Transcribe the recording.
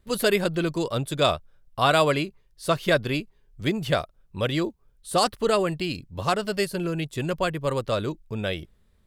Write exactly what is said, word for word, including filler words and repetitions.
తూర్పు సరిహద్దులకు అంచుగా ఆరావళి, సహ్యాద్రి, వింధ్య మరియు సాత్పురా వంటి భారతదేశంలోని చిన్నపాటి పర్వతాలు ఉన్నాయి.